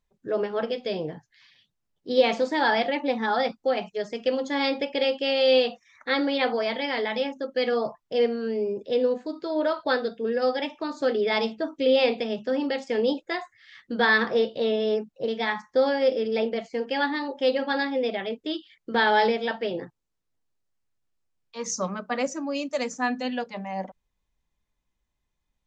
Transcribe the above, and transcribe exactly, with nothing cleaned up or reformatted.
lo mejor que tengas. Y eso se va a ver reflejado después. Yo sé que mucha gente cree que, ah, mira, voy a regalar esto, pero en, en un futuro, cuando tú logres consolidar estos clientes, estos inversionistas, va, eh, eh, el gasto, eh, la inversión que, vas a- que ellos van a generar en ti va a valer la pena. Eso, me parece muy interesante lo que me